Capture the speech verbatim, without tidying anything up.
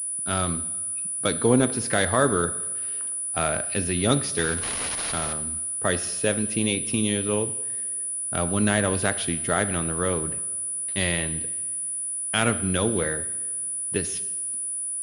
Um, but going up to Sky Harbor uh, as a youngster, um, probably seventeen, eighteen years old, uh, one night I was actually driving on the road, and out of nowhere, this